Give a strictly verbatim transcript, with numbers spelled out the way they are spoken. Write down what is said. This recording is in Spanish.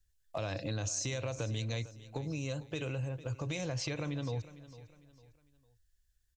Ahora, en la sierra también hay comidas, pero las, las comidas de la sierra a mí no me gustan.